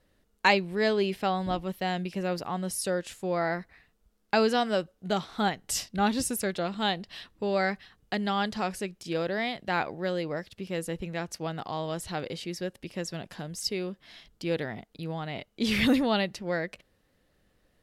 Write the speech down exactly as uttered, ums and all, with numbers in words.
I really fell in love with them because I was on the search for, I was on the, the hunt, not just a search, a hunt for a non-toxic deodorant that really worked, because I think that's one that all of us have issues with, because when it comes to deodorant, you want it, you really want it to work.